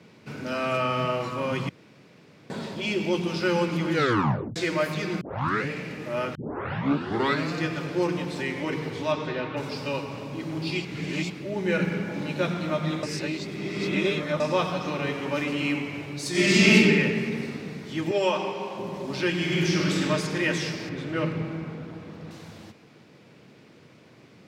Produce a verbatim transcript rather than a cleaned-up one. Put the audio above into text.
В... И вот уже он является семь один. Где-то в Горнице и горько плакали о том, что их учитель умер, никак не могли состоять слова, которые говорили им свидетели его уже явившегося воскресшего из мертвых.